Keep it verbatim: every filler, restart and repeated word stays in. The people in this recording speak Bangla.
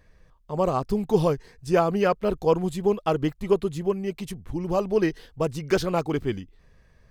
আমার আতঙ্ক হয় যে আমি আপনার কর্মজীবন আর ব্যক্তিগত জীবন নিয়ে কিছু ভুলভাল বলে বা জিজ্ঞাসা না করে ফেলি।